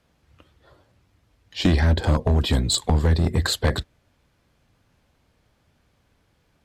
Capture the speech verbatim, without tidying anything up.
She had her audience already expect